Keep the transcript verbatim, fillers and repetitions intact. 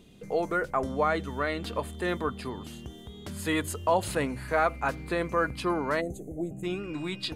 over a wide range of temperatures. Seeds often have a temperature range within which